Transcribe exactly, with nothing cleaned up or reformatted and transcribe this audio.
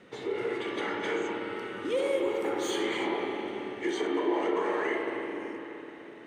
The detective we can see is in the library.